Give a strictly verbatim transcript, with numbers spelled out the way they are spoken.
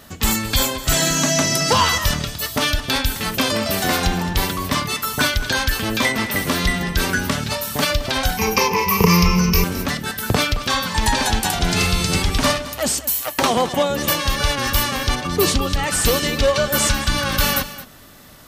Esse é o funk, os moleques são negócios.